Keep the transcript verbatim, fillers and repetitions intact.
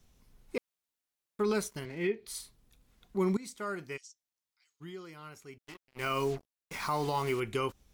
Yeah, for listening. It's when we started this, I really honestly didn't know how long it would go.